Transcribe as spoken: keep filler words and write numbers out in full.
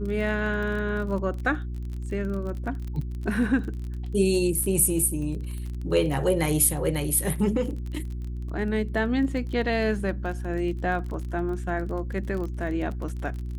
Fui a Bogotá, sí es Bogotá. Sí, sí, sí, sí. Buena, buena Isa, buena Isa. Bueno, y también si quieres de pasadita apostamos algo, ¿qué te gustaría apostar?